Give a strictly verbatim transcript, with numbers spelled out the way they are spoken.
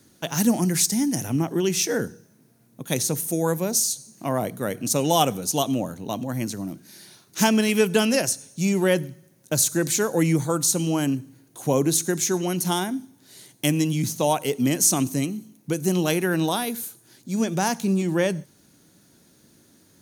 I don't understand that. I'm not really sure. Okay, so four of us. All right, great. And so a lot of us, a lot more, a lot more hands are going up. How many of you have done this? You read a scripture or you heard someone quote a scripture one time, and then you thought it meant something, but then later in life, you went back and you read